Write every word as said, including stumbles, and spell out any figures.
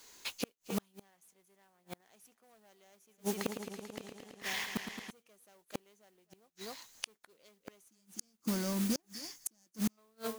que imagina a las tres de la mañana, así como salió a decir Bukele, dice que hasta Bukele salió y dijo que el presidente de Colombia se ha tomado unos